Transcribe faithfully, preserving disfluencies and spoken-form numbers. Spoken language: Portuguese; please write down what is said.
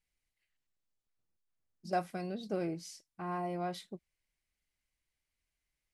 Já foi nos dois. Ah, eu acho que